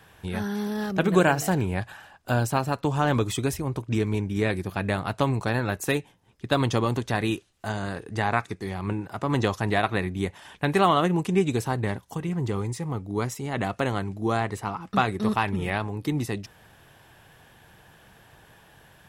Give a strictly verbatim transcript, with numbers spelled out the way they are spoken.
ya. Ah, tapi gue rasa nih ya, uh, salah satu hal yang bagus juga sih untuk diamin dia gitu kadang, atau mungkin let's say kita mencoba untuk cari uh, jarak gitu ya, men, apa menjauhkan jarak dari dia. Nanti lama-lama mungkin dia juga sadar, kok dia menjauhin sih sama gue sih, ada apa dengan gue, ada salah apa gitu kan ya. Mungkin bisa